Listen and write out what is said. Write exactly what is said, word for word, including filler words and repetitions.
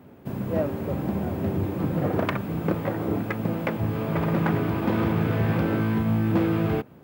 Yeah, let's go.